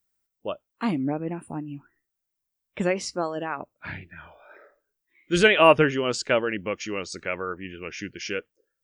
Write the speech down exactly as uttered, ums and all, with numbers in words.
What? I am rubbing off on you. Because I spell it out. I know. If there's any authors you want us to cover, any books you want us to cover, if you just want to shoot the shit,